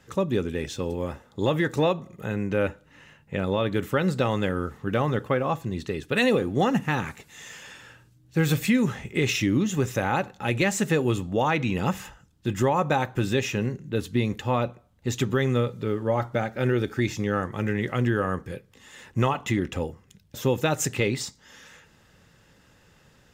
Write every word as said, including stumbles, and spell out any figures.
club the other day. So uh, love your club, and uh, yeah, a lot of good friends down there. We're down there quite often these days. But anyway, one hack. There's a few issues with that. I guess if it was wide enough, the drawback position that's being taught is to bring the, the rock back under the crease in your arm, under your, under your armpit, not to your toe. So if that's the case,